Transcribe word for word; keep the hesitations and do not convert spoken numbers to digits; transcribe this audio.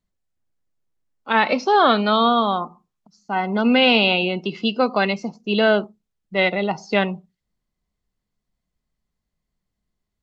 Ah, eso no, o sea, no me identifico con ese estilo de relación.